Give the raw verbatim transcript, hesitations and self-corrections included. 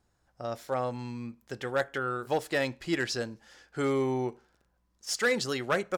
uh, from the director Wolfgang Petersen, who, strangely, right